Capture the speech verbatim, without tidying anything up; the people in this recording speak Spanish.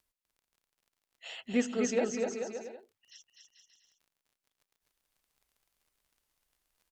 Discusión.